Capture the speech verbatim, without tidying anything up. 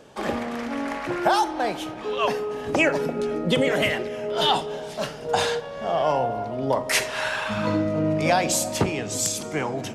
Help me! Oh, here, give me your hand. Oh, oh look. The iced tea is spilled.